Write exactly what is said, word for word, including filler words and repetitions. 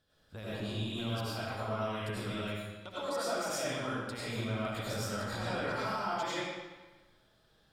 Then he emails back a while later to be like, of course I would say we're taking them up because they're a competitor. Ah, Jake.